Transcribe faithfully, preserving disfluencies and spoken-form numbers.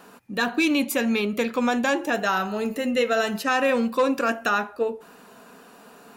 Da qui inizialmente il comandante Adamo intendeva lanciare un controattacco.